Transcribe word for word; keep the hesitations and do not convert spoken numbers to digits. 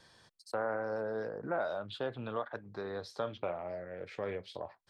فلأ، أنا شايف إن الواحد يستمتع شوية بصراحة.